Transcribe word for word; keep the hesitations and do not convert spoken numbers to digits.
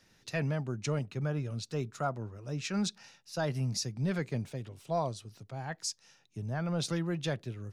ten-member Joint Committee on State-Tribal Relations, citing significant fatal flaws with the PACs, unanimously rejected a